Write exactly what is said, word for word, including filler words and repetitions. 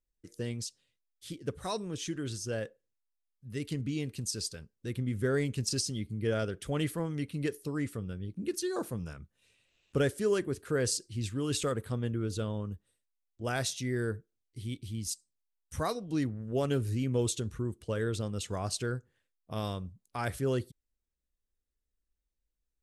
things. He, the problem with shooters is that they can be inconsistent. They can be very inconsistent. You can get either twenty from them, you can get three from them, you can get zero from them. But I feel like with Chris, he's really started to come into his own. Last year, he he's probably one of the most improved players on this roster. Um, I feel like